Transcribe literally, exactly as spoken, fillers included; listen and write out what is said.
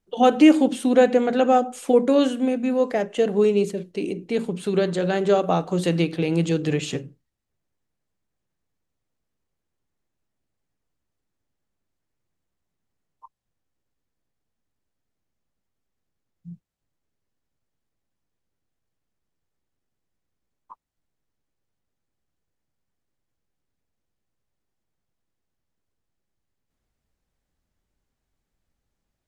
बहुत ही खूबसूरत है, मतलब आप फोटोज में भी वो कैप्चर हो ही नहीं सकती, इतनी खूबसूरत जगह है जो आप आंखों से देख लेंगे जो दृश्य।